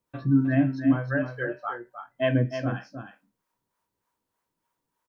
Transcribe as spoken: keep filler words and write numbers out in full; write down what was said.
to do next? My Raspberry Pi M S I.